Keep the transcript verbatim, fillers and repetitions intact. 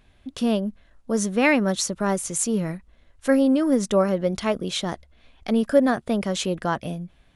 King was very much surprised to see her, for he knew his door had been tightly shut, and he could not think how she had got in.